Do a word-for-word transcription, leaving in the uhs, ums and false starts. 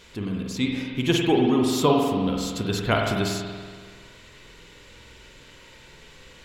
minutes. He, he just brought a real soulfulness to this character, this